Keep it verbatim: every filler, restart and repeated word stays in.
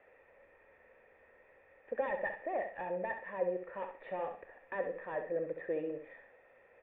So guys, that's it. Um, that's how you cut, chop, add a title in between,